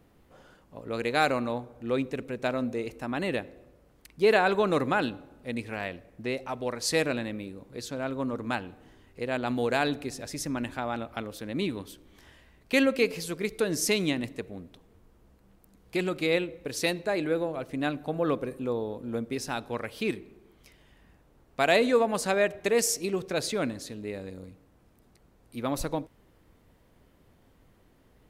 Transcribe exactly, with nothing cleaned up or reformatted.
o lo agregaron o lo interpretaron de esta manera. Y era algo normal en Israel, de aborrecer al enemigo. Eso era algo normal, era la moral que así se manejaban a los enemigos. ¿Qué es lo que Jesucristo enseña en este punto? ¿Qué es lo que Él presenta y luego al final cómo lo, lo, lo empieza a corregir? Para ello vamos a ver tres ilustraciones el día de hoy. Y vamos a comp-